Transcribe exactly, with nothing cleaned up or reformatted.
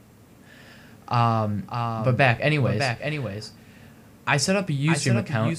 Um, um, but back, anyways. But back, anyways. I set up a YouTube account